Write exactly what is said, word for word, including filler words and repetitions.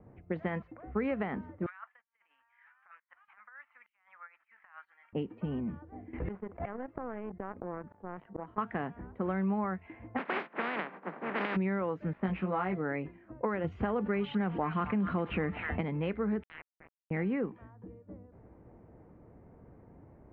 presents free events throughout the city from September through January two thousand eighteen. Visit L F L A dot org slash Oaxaca to learn more, and please join us to see the murals in Central Library or at a celebration of Oaxacan culture in a neighborhood near you.